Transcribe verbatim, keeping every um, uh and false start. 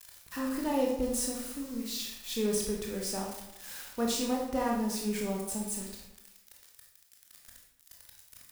How could I have been so foolish, she whispered to herself, when she went down as usual at sunset.